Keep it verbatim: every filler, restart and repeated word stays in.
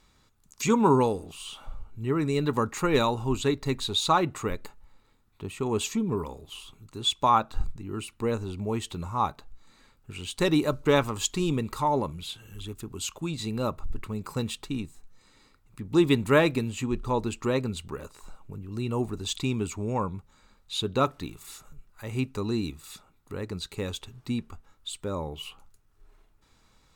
Fumaroles. Nearing the end of our trail, Jose takes a side trick to show us fumaroles. At this spot, the Earth's breath is moist and hot. There's a steady updraft of steam in columns, as if it was squeezing up between clenched teeth. If you believe in dragons, you would call this dragon's breath. When you lean over, the steam is warm, seductive. I hate to leave. Dragons cast deep spells.